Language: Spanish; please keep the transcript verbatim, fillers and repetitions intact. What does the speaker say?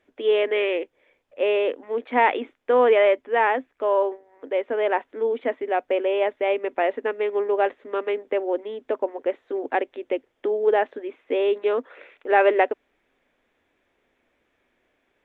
tiene eh, mucha historia detrás con de eso de las luchas y las peleas de ahí. Me parece también un lugar sumamente bonito, como que su arquitectura, su diseño, la verdad que